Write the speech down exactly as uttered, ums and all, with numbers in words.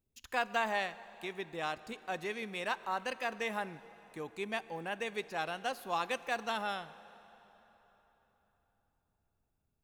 ਸਪਸ਼ਟ ਕਰਦਾ ਹੈ ਕਿ ਵਿਦਿਆਰਥੀ ਅਜੇ ਵੀ ਮੇਰਾ ਆਦਰ ਕਰਦੇ ਹਨ ਕਿਉਂਕਿ ਮੈਂ ਉਹਨਾਂ ਦੇ ਵਿਚਾਰਾਂ ਦਾ ਸਵਾਗਤ ਕਰਦਾ ਹਾਂ।